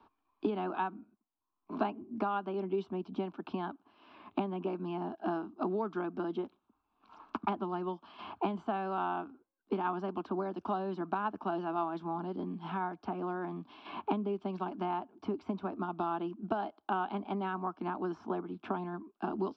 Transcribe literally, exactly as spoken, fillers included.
you know, I thank God they introduced me to Jennifer Kemp, and they gave me a, a, a wardrobe budget at the label. And so, uh, you know, I was able to wear the clothes or buy the clothes I've always wanted and hire a tailor and, and do things like that to accentuate my body. But, uh, and, and now I'm working out with a celebrity trainer, uh, Wilt